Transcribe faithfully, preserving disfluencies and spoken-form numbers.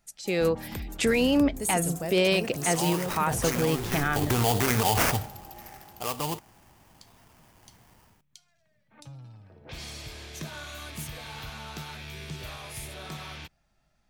to dream as big as you possibly can.